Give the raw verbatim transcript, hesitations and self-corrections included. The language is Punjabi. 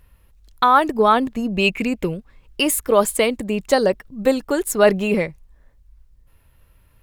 ਆਂਢ ਗੁਆਂਢ ਦੀ ਬੇਕਰੀ ਤੋਂ ਇਸ ਕ੍ਰੋਇਸੈਂਟ ਦੀ ਝਲਕ ਬਿਲਕੁਲ ਸਵਰਗੀ ਹੈ